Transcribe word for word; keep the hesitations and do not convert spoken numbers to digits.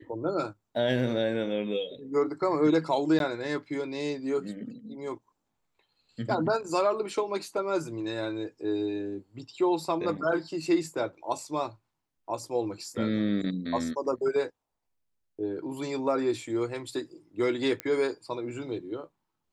Değil mi? Aynen aynen orada. Gördük ama öyle kaldı yani. Ne yapıyor, ne ediyor hiçbir bilgim yok. Yani ben zararlı bir şey olmak istemezdim yine yani. Ee, bitki olsam da belki şey isterdim. Asma. Asma olmak isterdim. Hmm. Asma da böyle e, uzun yıllar yaşıyor. Hem işte gölge yapıyor ve sana üzüm veriyor.